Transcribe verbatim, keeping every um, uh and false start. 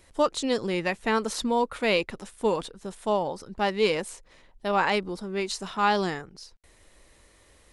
Fortunately, they found a small creek at the foot of the falls, and by this they were able to reach the highlands.